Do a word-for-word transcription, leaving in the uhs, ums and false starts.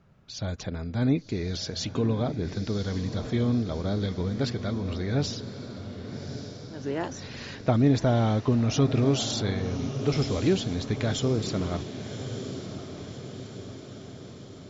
Sachanandani, que es psicóloga del Centro de Rehabilitación Laboral de Alcobendas. ¿Qué tal? Buenos días. Buenos días. También está con nosotros eh, dos usuarios, en este caso el Sanagar.